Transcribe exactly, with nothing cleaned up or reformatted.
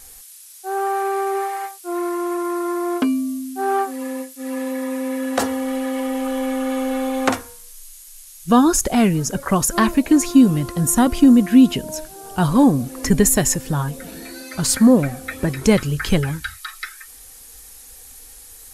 Vast areas across Africa's humid and subhumid regions are home to the tsetse fly, a small but deadly killer.